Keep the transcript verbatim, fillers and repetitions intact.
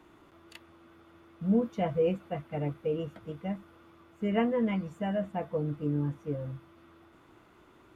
Muchas de estas características serán analizadas a continuación.